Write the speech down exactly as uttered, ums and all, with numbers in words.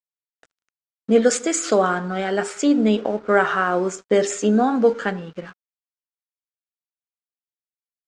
Nello stesso anno è alla Sydney Opera House per "Simone Boccanegra".